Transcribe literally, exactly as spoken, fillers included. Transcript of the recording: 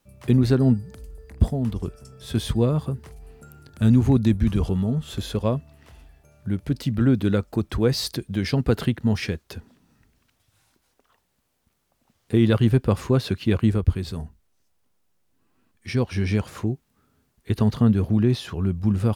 Et nous allons prendre ce soir un nouveau début de roman. Ce sera Le Petit Bleu de la côte ouest de Jean-Patrick Manchette. Et il arrivait parfois ce qui arrive à présent. Georges Gerfaut est en train de rouler sur le boulevard